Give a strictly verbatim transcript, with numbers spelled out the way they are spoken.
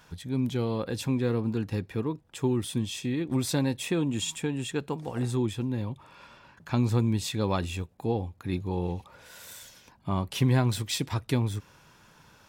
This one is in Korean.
지금 저 애청자 여러분들 대표로 조울순 씨, 울산의 최은주 씨, 최은주 씨가 또 멀리서 오셨네요. 강선미 씨가 와주셨고, 그리고 어, 김향숙 씨, 박경숙